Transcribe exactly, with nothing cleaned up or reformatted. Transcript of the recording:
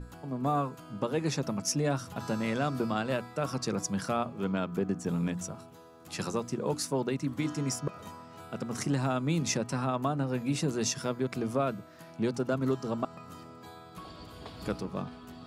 נאמר, ברגע שאתה מצליח, אתה נעלם במעלה התחת של עצמך ומאבד את זה לנצח. כשחזרתי לאוקספורד הייתי בלתי נסבל. אתה מתחיל להאמין שאתה האמן הרגיש הזה שחייב להיות לבד, להיות אדם מלא דרמה. כתובה.